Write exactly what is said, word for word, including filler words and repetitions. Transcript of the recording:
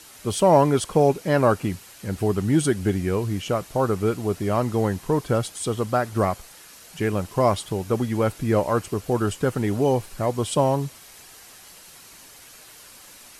The song is called Anarchy, and for the music video, he shot part of it with the ongoing protests as a backdrop. Jalen Cross told W F P L Arts reporter Stephanie Wolf how the song